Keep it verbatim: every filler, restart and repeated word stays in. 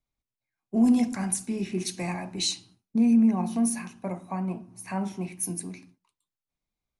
Үүнийг ганц би хэлж байгаа биш, нийгмийн олон салбар ухааны санал нэгдсэн зүйл.